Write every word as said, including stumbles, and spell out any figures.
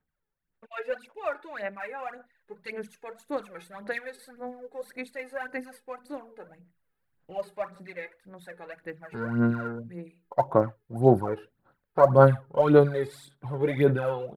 Hoje é desporto, é maior, porque tem os desportos todos, mas se não, tem, se não conseguiste, tens a, tens a Sport Zone também. Ou a Sport Direct, não sei qual é que tens mais perto. Hum, E ok, vou ver. Está bem, olha nisso. Obrigadão